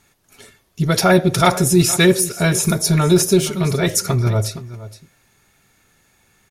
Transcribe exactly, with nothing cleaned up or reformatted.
Die Partei betrachtet sich selbst als nationalistisch und rechtskonservativ.